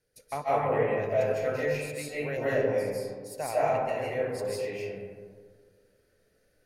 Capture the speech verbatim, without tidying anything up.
Operated by the Turkish State Railways. Stop at the airport station.